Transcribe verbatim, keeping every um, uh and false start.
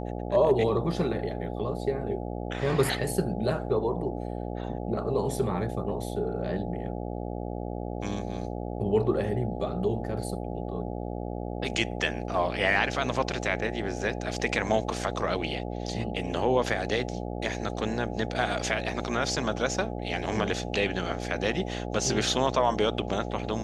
اه ما وراكوش الا يعني خلاص يعني فاهم، بس تحس ان لا ده برضه لا نقص معرفه، نقص علم يعني. م- وبرضه الاهالي بيبقى عندهم كارثه في المنطقه دي. جدا. اه يعني عارف، انا فتره اعدادي بالذات افتكر موقف فاكره قوي يعني. مم. ان هو في اعدادي احنا كنا بنبقى في احنا كنا نفس المدرسه يعني، هم اللي في ابتدائي بنبقى في اعدادي، بس مم. بيفصلونا طبعا، بيودوا البنات لوحدهم